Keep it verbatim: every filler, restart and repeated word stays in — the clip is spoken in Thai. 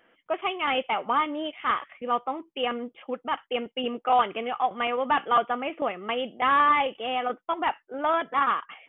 ก็ใช่ไงแต่ว่านี่ค่ะคือเราต้องเตรียมชุดแบบเตรียมธีมก่อนแกนึกออกไหมว่าแบบเราจะไม่สวยไม่ได้แกเราต้องแบบเลิศอ่ะ